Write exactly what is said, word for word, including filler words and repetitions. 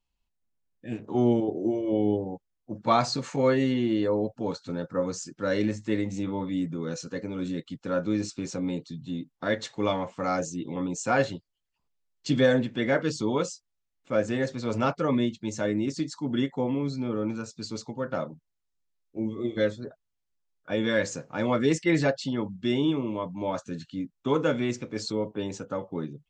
O, o, o passo foi o oposto, né? Para você, para eles terem desenvolvido essa tecnologia que traduz esse pensamento de articular uma frase, uma mensagem, tiveram de pegar pessoas, fazer as pessoas naturalmente pensarem nisso e descobrir como os neurônios das pessoas se comportavam. O, o inverso, a inversa. Aí, uma vez que eles já tinham bem uma amostra de que toda vez que a pessoa pensa tal coisa,